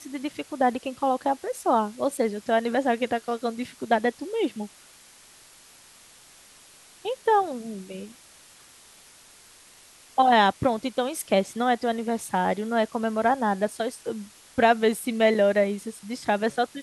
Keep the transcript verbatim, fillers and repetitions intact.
de dificuldade quem coloca é a pessoa. Ou seja, o teu aniversário quem tá colocando dificuldade é tu mesmo. Então, bem, olha, pronto, então esquece. Não é teu aniversário, não é comemorar nada. Só isso, pra ver se melhora isso, se destrava. É só tu